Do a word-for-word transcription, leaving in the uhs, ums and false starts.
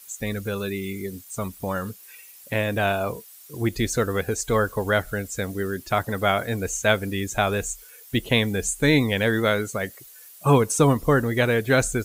sustainability in some form. And uh, we do sort of a historical reference, and we were talking about in the seventies how this became this thing, and everybody was like, oh, it's so important, we got to address this